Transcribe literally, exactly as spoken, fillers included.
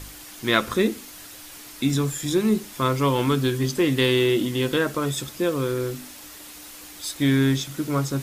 Mais après, ils ont fusionné. Enfin, genre en mode Vegeta, il est, il est réapparu sur Terre. euh, parce que je sais plus comment ça s'appelle.